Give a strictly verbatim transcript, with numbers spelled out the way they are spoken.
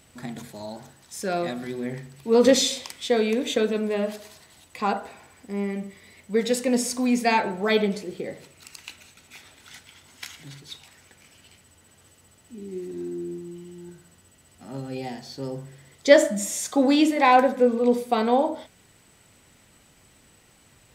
kind of fall so everywhere. We'll just show you, show them the cup, and we're just going to squeeze that right into here. How does this work? Mm. Oh yeah, so just squeeze it out of the little funnel.